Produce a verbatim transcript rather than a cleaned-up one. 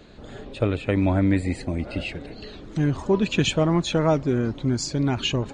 چالش‌های مهم زیست محیطی شده. خود کشور ما چقدر تونسته نقش